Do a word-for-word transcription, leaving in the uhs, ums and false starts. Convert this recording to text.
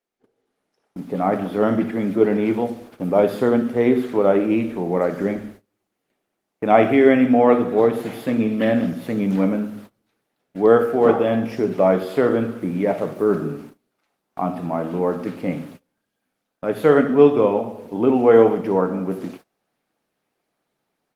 And can I discern between good and evil? Can thy servant taste what I eat or what I drink? Can I hear any more the voice of singing men and singing women? Wherefore then should thy servant be yet a burden unto my Lord the King? Thy servant will go a little way over Jordan with the